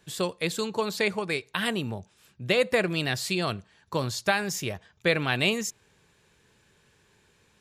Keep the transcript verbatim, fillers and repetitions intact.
So, es un consejo de ánimo, determinación, constancia, permanencia.